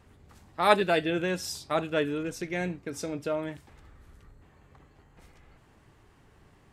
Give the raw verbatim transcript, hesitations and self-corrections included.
How did I do this? How did I do this again? Can someone tell me?